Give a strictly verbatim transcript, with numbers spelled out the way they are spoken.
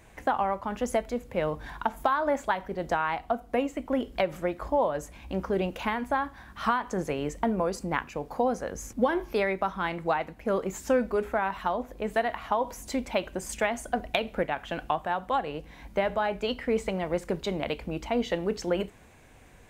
the oral contraceptive pill are far less likely to die of basically every cause, including cancer, heart disease, and most natural causes. One theory behind why the pill is so good for our health is that it helps to take the stress of egg production off our body, thereby decreasing the risk of genetic mutation, which leads